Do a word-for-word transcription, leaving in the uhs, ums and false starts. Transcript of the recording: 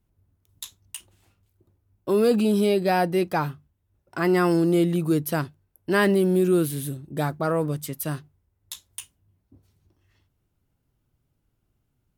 onweghị ihe ga-adị ka anyanwụ n'eluigwe taa, naanị mmiri ozuzo ga-akpara ụbọchị taa.